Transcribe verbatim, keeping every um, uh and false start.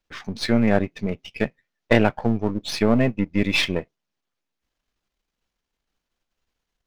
funzioni aritmetiche è la convoluzione di Dirichlet.